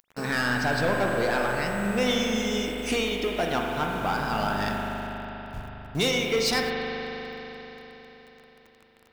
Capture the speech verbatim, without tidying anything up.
Hà sa số các vị A La Hán nghi khi chúng ta nhập thánh quả A La Hán, nghi cái sắc